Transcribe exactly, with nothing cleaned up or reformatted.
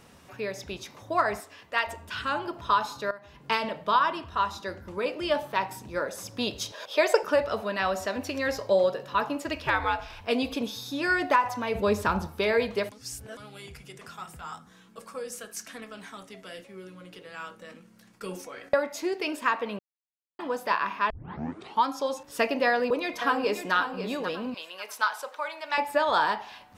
Clear Speech course that tongue posture and body posture greatly affects your speech. Here's a clip of when I was seventeen years old talking to the camera, and you can hear that my voice sounds very different. That's one way you could get the cough out. Of course, that's kind of unhealthy, but if you really want to get it out, then go for it. There were two things happening. One was that I had tonsils. Secondarily, when your tongue is not mewing, meaning it's not supporting the maxilla,